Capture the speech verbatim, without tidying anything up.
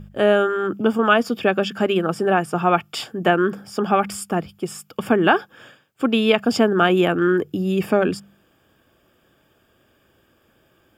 Um, men for meg så tror jeg kanskje Karina sin reise har vært den som har vært sterkest å følge, fordi jeg kan kjenne meg igjen i følelsen